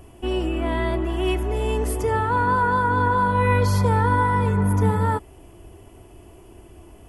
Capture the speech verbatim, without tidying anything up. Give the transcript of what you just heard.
An evening star shines down.